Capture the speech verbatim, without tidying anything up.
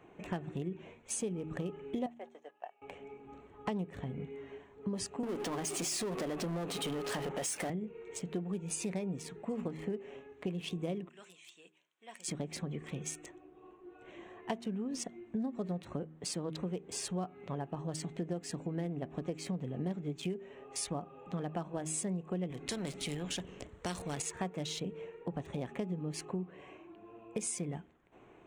quatre avril, célébrer la fête de Pâques. En Ukraine, Moscou étant resté sourde à la demande d'une trêve pascale, c'est au bruit des sirènes et sous couvre-feu que les fidèles glorifiaient la résurrection du Christ. À Toulouse, nombre d'entre eux se retrouvaient soit dans la paroisse orthodoxe roumaine La Protection de la Mère de Dieu, soit dans la paroisse Saint-Nicolas le Thaumaturge, paroisse rattachée au patriarcat de Moscou. Et c'est là